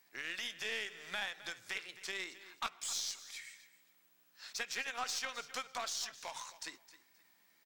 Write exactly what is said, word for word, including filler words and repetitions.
l'idée même de vérité absolue. Cette génération ne peut pas supporter